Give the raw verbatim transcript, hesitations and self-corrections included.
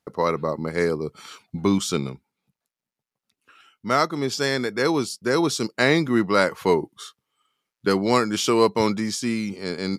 the part about Mihaela boosting them. Malcolm is saying that there was there was some angry black folks that wanted to show up on D C and, and